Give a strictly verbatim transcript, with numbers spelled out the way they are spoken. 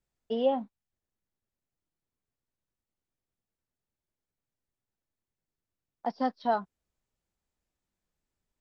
सही है। अच्छा अच्छा।